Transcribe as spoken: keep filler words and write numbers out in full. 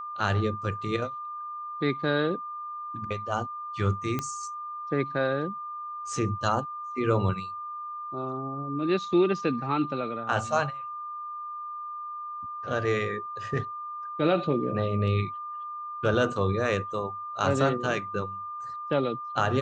आर्यभट्टीय। ठीक है। वेदांत ज्योतिष। ठीक है। सिद्धांत शिरोमणि। अ, मुझे सूर्य सिद्धांत लग रहा है। आसान है। अरे गलत हो गया। नहीं नहीं, गलत हो गया ये तो। अरे, आसान था एकदम। चलो। आर्य